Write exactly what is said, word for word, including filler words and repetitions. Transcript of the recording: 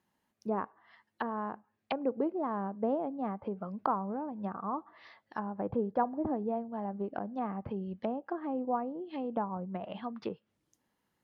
Dạ, à, em được biết là bé ở nhà thì vẫn còn rất là nhỏ. Ờ, vậy thì trong cái thời gian mà làm việc ở nhà thì bé có hay quấy hay đòi mẹ hông chị?